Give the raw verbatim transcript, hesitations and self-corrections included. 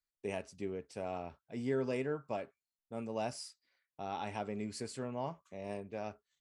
they had to do it uh, a year later, but nonetheless, uh, I have a new sister-in-law, and uh,